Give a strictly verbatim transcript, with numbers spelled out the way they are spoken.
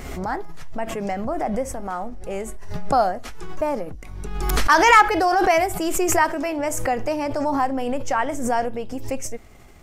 month, but remember that this amount is per parent. अगर आपके दोनों पेरेंट्स तीस तीस लाख रुपए इन्वेस्ट करते हैं तो वो हर महीने चालीस हजार रुपए की फिक्स